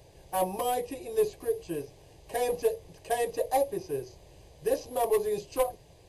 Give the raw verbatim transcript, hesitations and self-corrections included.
and mighty in the scriptures, came to, came to Ephesus. This man was instructed